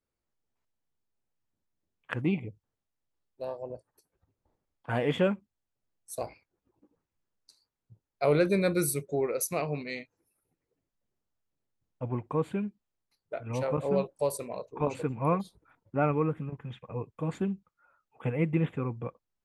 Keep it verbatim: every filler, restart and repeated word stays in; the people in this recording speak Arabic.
خديجة. لا غلط. عائشة. صح. أولاد النبي الذكور أسمائهم إيه؟ أبو القاسم. لا اللي هو مش أبو- هو قاسم. القاسم على طول، مش أبو قاسم اه. القاسم. لا أنا بقول لك إنه كان اسمه أبو القاسم. وكان إيه، اديني اختيارات بقى.